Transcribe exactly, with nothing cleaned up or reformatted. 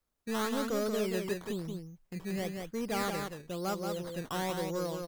Long ago there lived a queen, and who had three daughters, the loveliest in all the world.